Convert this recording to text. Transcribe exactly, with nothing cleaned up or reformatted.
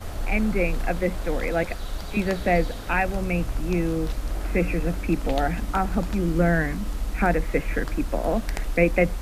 ending of this story. Like Jesus says, I will make you fishers of people, or I'll help you learn how to fish for people, right? That's